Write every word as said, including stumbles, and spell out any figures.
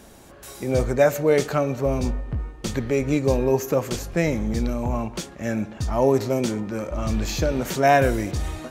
You know, because that's where it comes from, with the big ego and low self-esteem, you know. Um, and I always learned to, the, um, to shun the flattery.